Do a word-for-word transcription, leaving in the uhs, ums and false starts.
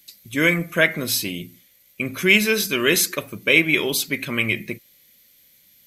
during pregnancy increases the risk of the baby also becoming addicted.